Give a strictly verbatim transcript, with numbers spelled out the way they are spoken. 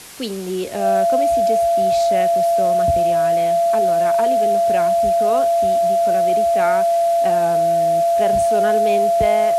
Quindi, eh, come si gestisce questo materiale? Allora, a livello pratico, ti dico la verità, ehm, personalmente